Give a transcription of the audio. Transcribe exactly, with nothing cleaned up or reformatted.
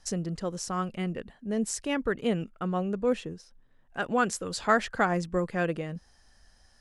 listened until the song ended, and then scampered in among the bushes. At once those harsh cries broke out again.